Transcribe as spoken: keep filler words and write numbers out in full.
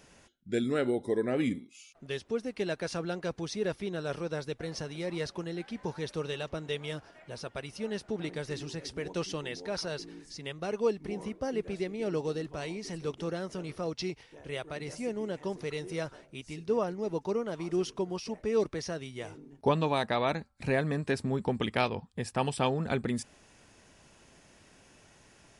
del nuevo coronavirus. Después de que la Casa Blanca pusiera fin a las ruedas de prensa diarias con el equipo gestor de la pandemia, las apariciones públicas de sus expertos son escasas. Sin embargo, el principal epidemiólogo del país, el doctor Anthony Fauci, reapareció en una conferencia y tildó al nuevo coronavirus como su peor pesadilla. ¿Cuándo va a acabar? Realmente es muy complicado. Estamos aún al principio.